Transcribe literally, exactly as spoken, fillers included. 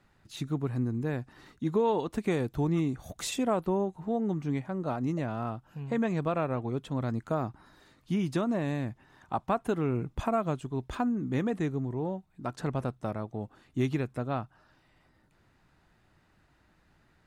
지급을 했는데 이거 어떻게 돈이 혹시라도 후원금 중에 한 거 아니냐 음. 해명해봐라라고 요청을 하니까 이 이전에 아파트를 팔아가지고 판 매매 대금으로 낙찰을 받았다라고 얘기를 했다가